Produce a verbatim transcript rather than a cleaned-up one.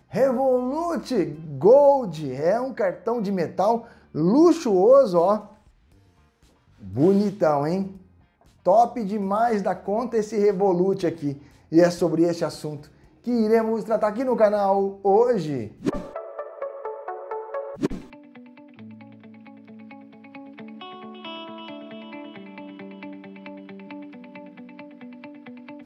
Revolut Gold é um cartão de metal luxuoso, ó. Bonitão, hein? Top demais da conta esse Revolut aqui. E é sobre este assunto que iremos tratar aqui no canal hoje.